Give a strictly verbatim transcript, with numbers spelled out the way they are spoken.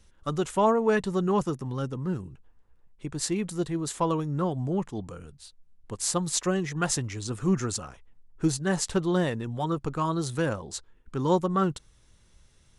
and that far away to the north of them lay the moon, he perceived that he was following no mortal birds, but some strange messengers of Hoodrasai, whose nest had lain in one of Pegana's vales below the mountain.